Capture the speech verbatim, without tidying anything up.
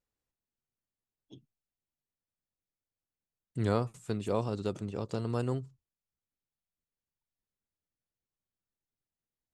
Ja, finde ich auch. Also da bin ich auch deiner Meinung.